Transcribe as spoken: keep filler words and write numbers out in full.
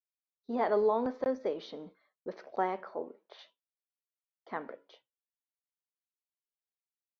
He had a long association with Clare College, Cambridge.